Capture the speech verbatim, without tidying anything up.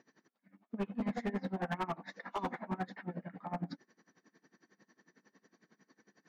Witnesses were asked how fast will the cars go.